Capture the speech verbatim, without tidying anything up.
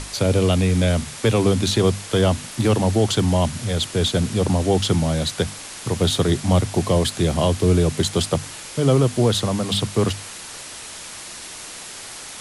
säädellä niin vedonlyöntisijoittaja Jorma Vuoksenmaa, E S P C:n Jorma Vuoksenmaa ja sitten professori Markku Kaustia Aalto-yliopistosta. Meillä Yle Puheessa on menossa pörs